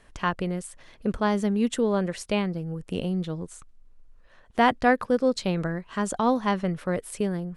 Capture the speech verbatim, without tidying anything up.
Happiness implies a mutual understanding with the angels. That dark little chamber has all heaven for its ceiling.